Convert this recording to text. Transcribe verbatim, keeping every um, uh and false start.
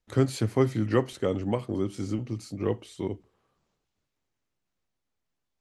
Du könntest ja voll viele Jobs gar nicht machen, selbst die simpelsten Jobs so.